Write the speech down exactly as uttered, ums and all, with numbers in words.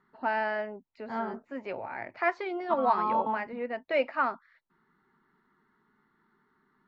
欢就是自己玩，它是那种网游嘛，就有点对抗。